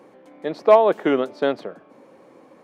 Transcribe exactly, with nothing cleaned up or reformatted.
Install a coolant sensor.